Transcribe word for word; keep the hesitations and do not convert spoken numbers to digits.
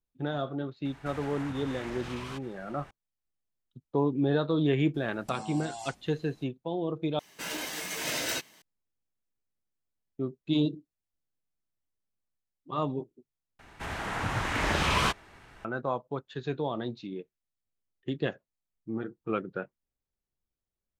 है ना, आपने सीखना तो वो ये लैंग्वेज ही है ना। तो मेरा तो यही प्लान है ताकि मैं अच्छे से सीख पाऊँ और फिर, क्योंकि हाँ वो आना है तो आपको अच्छे से तो आना ही चाहिए। ठीक है, मेरे को लगता है।